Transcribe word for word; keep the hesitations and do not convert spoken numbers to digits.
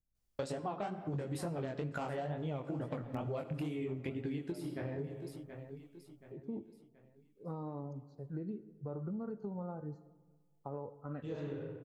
S M A kan udah bisa ngeliatin karyanya nih, aku udah pernah buat game kayak gitu-gitu sih kayak gitu sih kayak gitu sih kayak itu uh, saya sendiri baru dengar itu malah Riz. Kalau anak yeah, yeah.